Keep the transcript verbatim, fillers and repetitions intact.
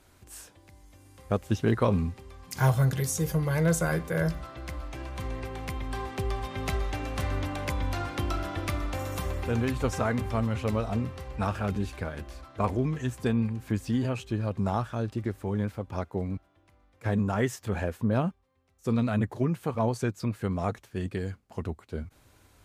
Herzlich willkommen. Auch ein Grüße von meiner Seite. Dann würde ich doch sagen, fangen wir schon mal an. Nachhaltigkeit. Warum ist denn für Sie, Herr Stichert, nachhaltige Folienverpackung kein Nice to have mehr, sondern eine Grundvoraussetzung für marktfähige Produkte?